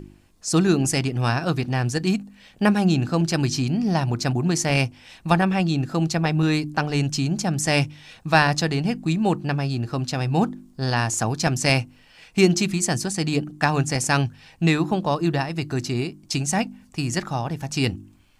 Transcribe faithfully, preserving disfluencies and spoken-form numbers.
Số lượng xe điện hóa ở Việt Nam rất ít. Năm hai nghìn không trăm mười chín là một trăm bốn mươi xe, vào năm hai nghìn không trăm hai mươi tăng lên chín trăm xe và cho đến hết quý một năm hai nghìn không trăm hai mươi mốt là sáu trăm xe. Hiện chi phí sản xuất xe điện cao hơn xe xăng, nếu không có ưu đãi về cơ chế, chính sách thì rất khó để phát triển.